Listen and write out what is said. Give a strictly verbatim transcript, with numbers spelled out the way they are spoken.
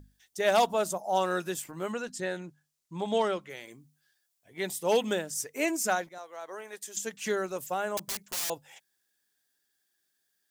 to help us honor this Remember the ten Memorial Game against Ole Miss inside Gallagher Arena to secure the final Big twelve